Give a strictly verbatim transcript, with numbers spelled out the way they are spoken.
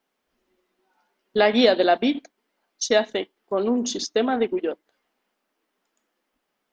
La guía de la vid se hace con un sistema de Guyot.